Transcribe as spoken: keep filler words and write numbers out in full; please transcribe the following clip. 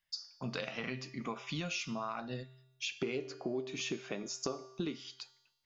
und erhält über vier schmale spätgotische Fenster Licht.